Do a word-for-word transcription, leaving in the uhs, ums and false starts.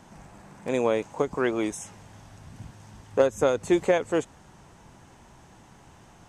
Anyway, quick release. That's uh, two catfish